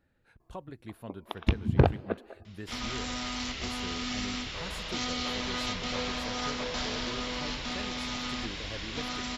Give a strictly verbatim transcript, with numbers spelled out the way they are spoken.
publicly funded fertility treatment this year. Is there any capacity there for this in the public sector, or will private clinics have to do the heavy lifting?